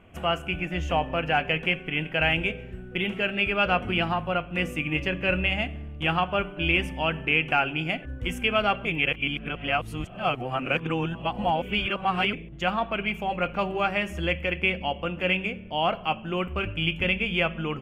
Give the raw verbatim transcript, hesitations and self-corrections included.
पास की किसी शॉप पर जाकर के प्रिंट कराएंगे। प्रिंट करने के बाद आपको यहाँ पर अपने सिग्नेचर करने हैं, यहाँ पर प्लेस और डेट डालनी है। इसके बाद आपको जहाँ पर भी फॉर्म रखा हुआ है सिलेक्ट करके ओपन करेंगे और अपलोड पर क्लिक करेंगे। ये अपलोड